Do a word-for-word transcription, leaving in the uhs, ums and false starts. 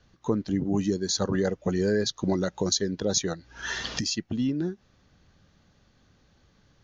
contribuye a desarrollar cualidades como la concentración, disciplina